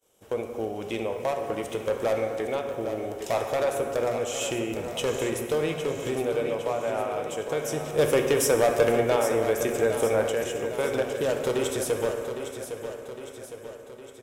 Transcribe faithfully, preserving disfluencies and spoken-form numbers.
Cu Dino-Parcul, liftul pe plan înclinat, cu parcarea subterană și centru istoric, prin renovarea cetății. Efectiv se va termina investițiile în zona aceea și lucrările, iar turiștii se vor